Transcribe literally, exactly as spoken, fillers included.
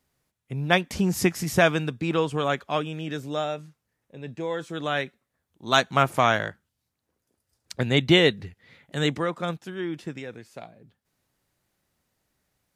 In nineteen sixty-seven, the Beatles were like, all you need is love. And the Doors were like, light my fire. And they did. And they broke on through to the other side.